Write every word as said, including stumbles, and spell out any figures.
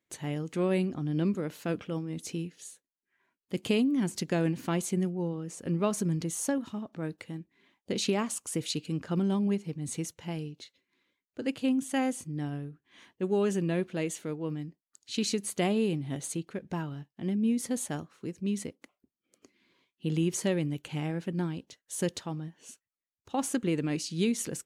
tale drawing on a number of folklore motifs. The king has to go and fight in the wars, and Rosamund is so heartbroken that she asks if she can come along with him as his page. But the king says no, the wars are no place for a woman. She should stay in her secret bower and amuse herself with music. He leaves her in the care of a knight, Sir Thomas, possibly the most useless